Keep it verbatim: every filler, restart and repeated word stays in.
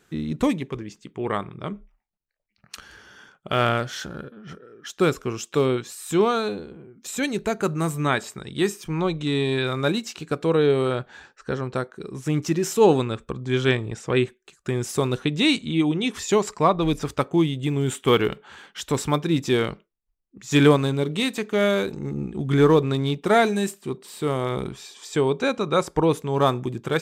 итоги подвести по урану, да. Что я скажу, что все, все не так однозначно. Есть многие аналитики, которые, скажем так, заинтересованы в продвижении своих каких-то инвестиционных идей, и у них все складывается в такую единую историю, что смотрите, зеленая энергетика, углеродная нейтральность, вот все, все вот это, да, спрос на уран будет расти.